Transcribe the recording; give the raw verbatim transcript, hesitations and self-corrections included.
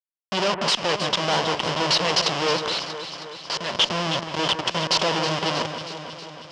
You don't expect to magic in these hasty works. Next morning was between study and dinner.